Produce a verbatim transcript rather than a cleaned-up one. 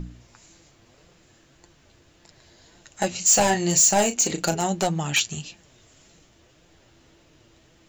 официальный сайт телеканал домашний